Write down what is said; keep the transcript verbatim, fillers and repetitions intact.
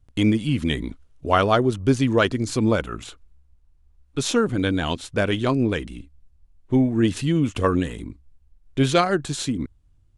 In the evening, while I was busy writing some letters, the servant announced that a young lady, who refused her name, desired to see me.